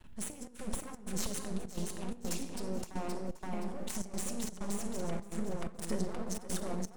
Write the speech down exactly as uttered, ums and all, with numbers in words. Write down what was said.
The season for salmon is just beginning, and people are, and hopes of the season on the door, for the